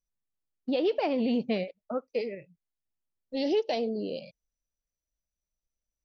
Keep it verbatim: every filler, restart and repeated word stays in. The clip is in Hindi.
यही पहेली है? ओके, यही पहेली है।